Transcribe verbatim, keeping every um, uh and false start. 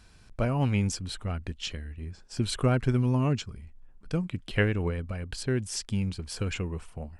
By all means, subscribe to charities. Subscribe to them largely. But don't get carried away by absurd schemes of social reform.